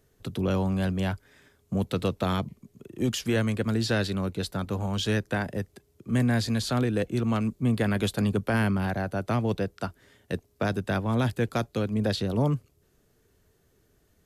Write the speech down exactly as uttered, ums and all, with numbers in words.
tulee ongelmia. Mutta tota, yksi vielä, minkä mä lisäisin oikeastaan tuohon on se, että, että mennään sinne salille ilman minkäännäköistä niin kuin päämäärää tai tavoitetta, että päätetään vaan lähteä katsoa, että mitä siellä on.